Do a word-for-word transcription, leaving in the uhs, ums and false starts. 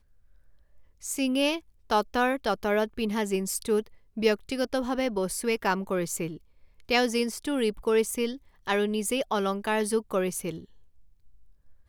সিঙে ততড় ততড়ত পিন্ধা জিন্সটোত ব্যক্তিগতভাৱে বসুৱে কাম কৰিছিল, তেওঁ জিন্সটো ৰিপ কৰিছিল আৰু নিজেই অলংকাৰ যোগ কৰিছিল।